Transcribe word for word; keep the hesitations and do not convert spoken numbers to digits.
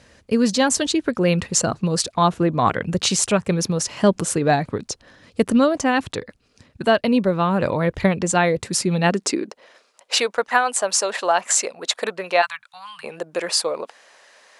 It was just when she proclaimed herself most awfully modern that she struck him as most helplessly backwards. Yet the moment after, without any bravado or apparent desire to assume an attitude, she would propound some social axiom which could have been gathered only in the bitter soil of